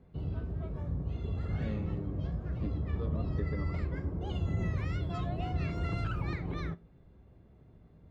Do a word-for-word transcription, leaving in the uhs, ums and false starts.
Eh, que tenemos